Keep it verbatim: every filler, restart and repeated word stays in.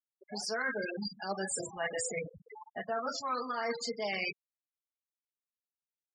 preserver Elvis's legacy. At Douglas World Live today,